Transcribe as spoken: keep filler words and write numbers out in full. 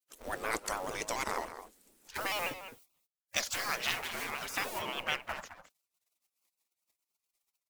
would not thoroughly thought out. I mean, it's challenging to send me back.